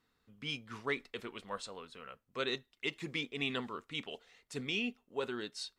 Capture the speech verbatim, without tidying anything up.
be great if it was Marcell Ozuna, but it, it could be any number of people. To me, whether it's